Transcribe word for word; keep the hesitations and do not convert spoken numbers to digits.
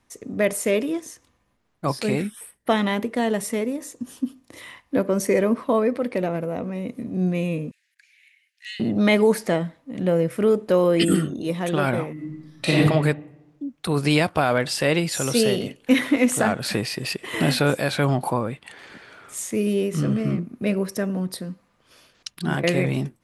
ver series. Ok. Soy fanática de las series. Lo considero un hobby porque la verdad me, me, me gusta, lo disfruto y, y es algo Claro. que... Tienes como que tus días para ver series y solo series. Sí, Claro, exacto. sí, sí, sí. Eso, eso es un hobby. Sí, eso me, Ujú. me gusta mucho. Ah, qué Ver bien.